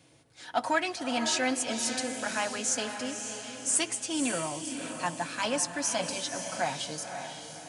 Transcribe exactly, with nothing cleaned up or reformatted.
According to the Insurance Institute for Highway Safety, sixteen-year-olds have the highest percentage of crashes